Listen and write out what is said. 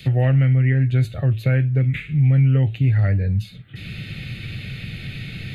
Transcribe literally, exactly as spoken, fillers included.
war memorial just outside the Munlochy Highlands.